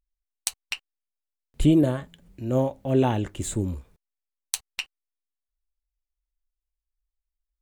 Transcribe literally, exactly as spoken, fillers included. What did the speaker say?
Tina no olal Kisumu.